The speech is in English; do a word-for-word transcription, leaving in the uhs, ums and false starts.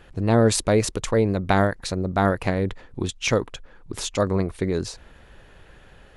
The narrow space between the barracks and the barricade was choked with struggling figures.